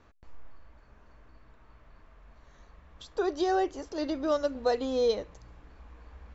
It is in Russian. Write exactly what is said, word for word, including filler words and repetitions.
что делать если ребенок болеет